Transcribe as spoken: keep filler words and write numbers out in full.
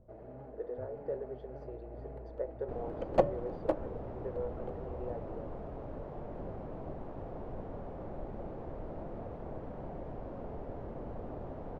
The derived television series Inspector Morse gave us a unreal idea.